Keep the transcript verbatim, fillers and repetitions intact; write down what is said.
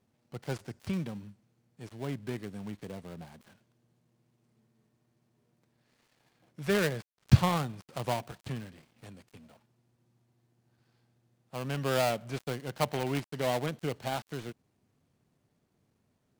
because the kingdom is way bigger than we could ever imagine. There is tons of opportunity in the kingdom. I remember uh, just a, a couple of weeks ago, I went to a pastor's